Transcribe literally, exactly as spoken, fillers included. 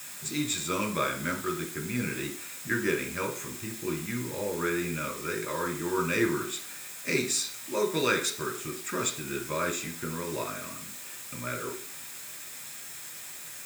Each is owned by a member of the community. You're getting help from people you already know. They are your neighbors. ACE, local experts with trusted advice you can rely on, no matter